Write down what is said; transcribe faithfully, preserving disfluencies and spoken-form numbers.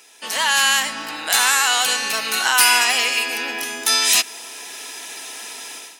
I'm out of my mind.